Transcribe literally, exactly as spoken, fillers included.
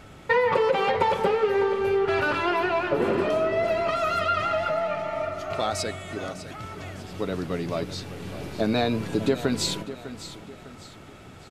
Classic, you know, what everybody likes. And then the difference, difference